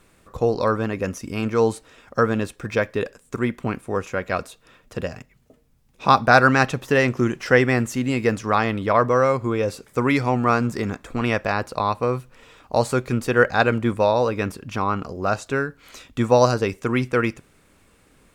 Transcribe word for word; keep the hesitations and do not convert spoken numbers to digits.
Cole Irvin against the Angels. Irvin is projected three point four strikeouts today. Hot batter matchups today include Trey Mancini against Ryan Yarbrough, who he has three home runs in twenty at-bats off of. Also consider Adam Duvall against John Lester. Duvall has a three thirty-three